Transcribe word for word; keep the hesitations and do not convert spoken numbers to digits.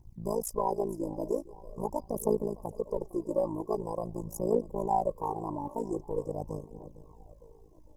டெல்ஸ்வாகன் என்பது முகத்தசைகளை கட்டுப்படுத்துகிற முக நரம்பின் செயல் கோளாறு காரணமாக ஏற்படுகிறது.